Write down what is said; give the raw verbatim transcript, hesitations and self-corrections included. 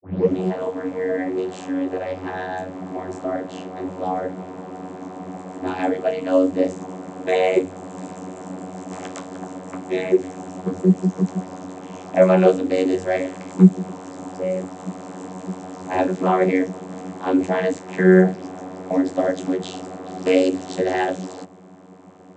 Let me head over here and make sure that I have cornstarch and flour. Now everybody knows this big, big. Everyone knows what babe is, right? Babe. I have the flour here. I'm trying to secure cornstarch, which babe should have.